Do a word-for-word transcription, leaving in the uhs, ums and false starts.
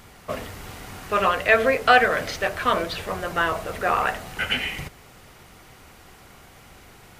but on every utterance that comes from the mouth of God.